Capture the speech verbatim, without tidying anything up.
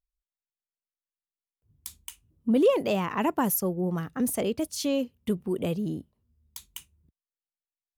Miliyan ɗaya a raba sau goma, amsar ita ce dubu ɗari.